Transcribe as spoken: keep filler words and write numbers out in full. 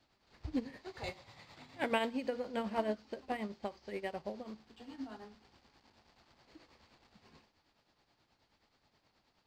Okay. Never mind, he doesn't know how to sit by himself, so you gotta hold him. Put your hands on him.